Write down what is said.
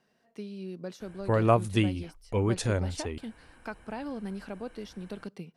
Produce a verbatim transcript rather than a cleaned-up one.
For I love thee, O eternity.